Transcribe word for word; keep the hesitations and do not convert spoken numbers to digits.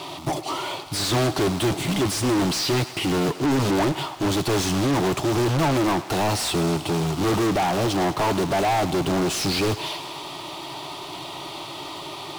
Bon, disons que depuis le dix-neuvième siècle, au moins, aux États-Unis, on retrouve énormément de traces de murder ballads ou encore de ballades dont le sujet